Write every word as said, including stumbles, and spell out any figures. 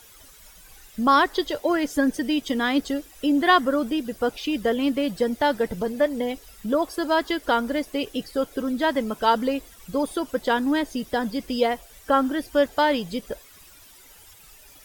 मार्च च होए संसदी चुनाएं च इंदिरा बरोधी विपक्षी दलें दे जनता गठबंधन ने लोकसभा च कांग्रेस दे इक सौ त्रुंजा दे मकाबले दो सौ पचानुए सीटां जित्तियै कांग्रेस पर भारी जित्त